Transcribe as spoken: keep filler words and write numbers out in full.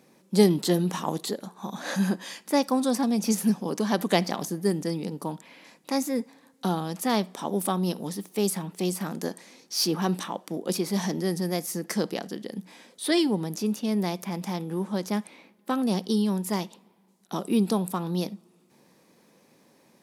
认真跑者、哦、在工作上面其实我都还不敢讲我是认真员工，但是呃，在跑步方面我是非常非常的喜欢跑步，而且是很认真在吃课表的人。所以我们今天来谈谈如何将芳疗应用在呃运动方面。